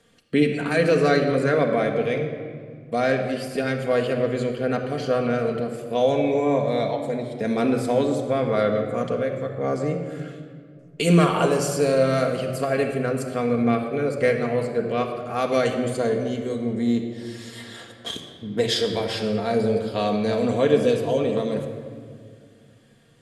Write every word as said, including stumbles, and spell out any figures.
späten Alter, sage ich mal, selber beibringen, weil ich sie einfach, ich einfach wie so ein kleiner Pascha, ne, unter Frauen nur, äh, auch wenn ich der Mann des Hauses war, weil mein Vater weg war quasi, immer alles, äh, ich habe zwar all den Finanzkram gemacht, ne, das Geld nach Hause gebracht, aber ich musste halt nie irgendwie Wäsche waschen und all so ein Kram, ne, und heute selbst auch nicht, weil mein